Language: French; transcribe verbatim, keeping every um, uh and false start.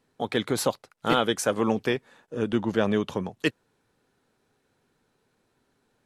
en quelque sorte, hein, avec sa volonté euh, de gouverner autrement. Et